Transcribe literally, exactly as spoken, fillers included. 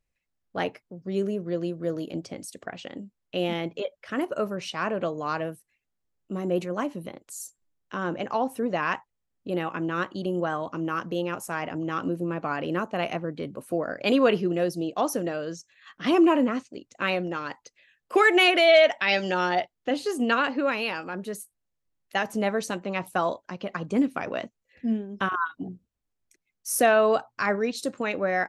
like really, really, really intense depression. And it kind of overshadowed a lot of my major life events. Um, and all through that, you know, I'm not eating well. I'm not being outside. I'm not moving my body. Not that I ever did before. Anybody who knows me also knows I am not an athlete. I am not coordinated. I am not, that's just not who I am. I'm just, that's never something I felt I could identify with. Mm. Um, so I reached a point where